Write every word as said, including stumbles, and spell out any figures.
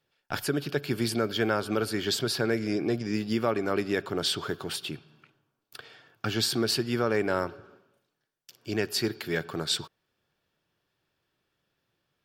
A chceme ti taky vyznať, že nás mrzí, že sme sa niekdy, niekdy dívali na ľudí ako na suché kosti. A že sme sa dívali aj na iné cirkvi ako na suché.